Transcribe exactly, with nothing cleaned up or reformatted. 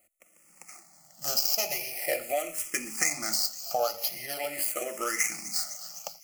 The city had once been famous for its yearly celebrations.